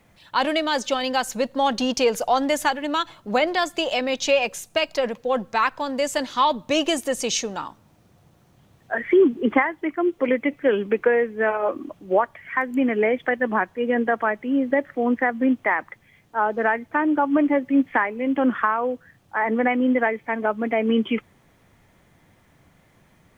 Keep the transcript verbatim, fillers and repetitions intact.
Arunima is joining us with more details on this. Arunima, when does the M H A expect a report back on this, and how big is this issue now? Uh, see, it has become political because uh, what has been alleged by the Bharatiya Janata Party is that phones have been tapped. Uh, the Rajasthan government has been silent on how, and when I mean the Rajasthan government, I mean Chief